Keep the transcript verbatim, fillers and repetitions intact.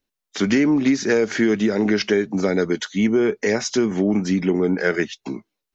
Zudem ließ er für die Angestellten seiner Betriebe erste Wohnsiedlungen errichten.